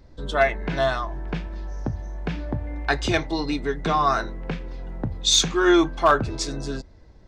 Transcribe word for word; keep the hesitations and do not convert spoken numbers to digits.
right now. I can't believe you're gone. Screw Parkinson's